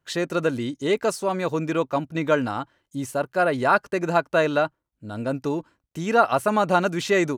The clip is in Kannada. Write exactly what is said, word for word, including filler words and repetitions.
ಕ್ಷೇತ್ರದಲ್ಲಿ ಏಕಸ್ವಾಮ್ಯ ಹೊಂದಿರೋ ಕಂಪ್ನಿಗಳ್ನ ಈ ಸರ್ಕಾರ ಯಾಕ್ ತೆಗ್ದ್ಹಾಕ್ತಾ ಇಲ್ಲ? ನಂಗಂತೂ ತೀರಾ ಅಸಮಾಧಾನದ್ ವಿಷ್ಯ ಇದು.